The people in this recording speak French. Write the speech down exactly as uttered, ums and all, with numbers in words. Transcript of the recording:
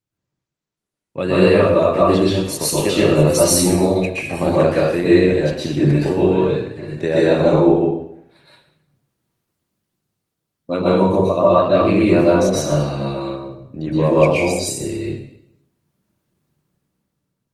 Ouais, d'ailleurs, on va parler de sortir là, facilement, tu prends un café, un petit de métro, et t'es à un euro. Ouais, même encore à Paris, à Valence, ça, niveau argent, c'est